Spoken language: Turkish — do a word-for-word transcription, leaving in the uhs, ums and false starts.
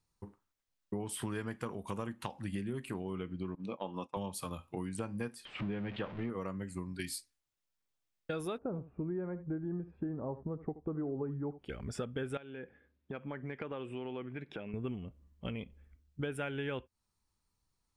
O sulu yemekler o kadar tatlı geliyor ki o öyle bir durumda anlatamam sana. O yüzden net sulu yemek yapmayı öğrenmek zorundayız. Ya zaten sulu yemek dediğimiz şeyin aslında çok da bir olayı yok ya. Mesela bezelye yapmak ne kadar zor olabilir ki, anladın mı? Hani bezelyeyi